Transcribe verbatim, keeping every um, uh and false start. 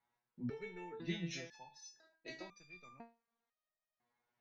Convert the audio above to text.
Bruno Liljekrantz est enterré dans